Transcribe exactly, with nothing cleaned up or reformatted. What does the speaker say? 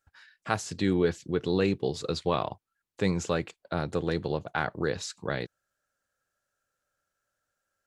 has to do with with labels as well. Things like uh, the label of at risk, right?